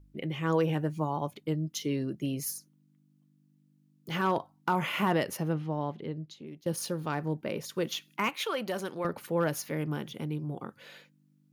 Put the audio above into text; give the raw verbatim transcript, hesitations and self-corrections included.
and how we have evolved into these, how our habits have evolved into just survival based, which actually doesn't work for us very much anymore.